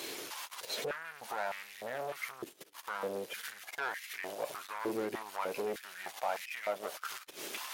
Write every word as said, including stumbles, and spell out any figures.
Swearing brown nearly burned and pierced what was already widely believed by geographers.